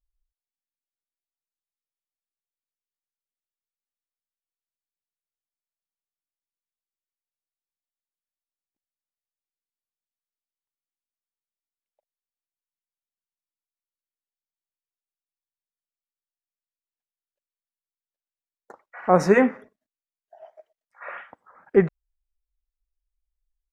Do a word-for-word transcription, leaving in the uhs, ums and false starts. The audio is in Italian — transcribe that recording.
Ah sì? E